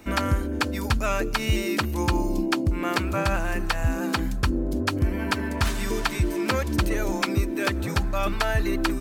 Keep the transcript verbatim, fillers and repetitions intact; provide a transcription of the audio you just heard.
You are evil, Mambala. Mm, you did not tell me that you are married to